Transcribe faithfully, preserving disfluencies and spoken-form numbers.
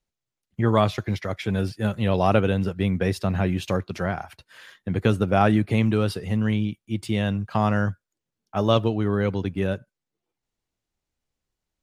your roster construction is, you know, a lot of it ends up being based on how you start the draft. And because the value came to us at Henry, Etienne, Connor, I love what we were able to get.